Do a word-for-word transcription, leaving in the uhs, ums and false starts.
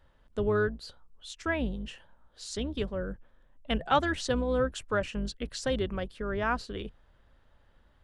The words strange, singular, and other similar expressions excited my curiosity.